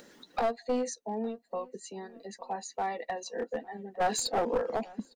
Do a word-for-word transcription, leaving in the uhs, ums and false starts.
Of these, only Poblacion is classified as urban and the rest are rural.